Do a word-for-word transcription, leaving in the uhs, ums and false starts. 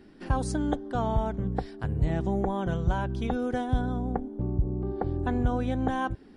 House in the garden, I never wanna lock you down. I know you're not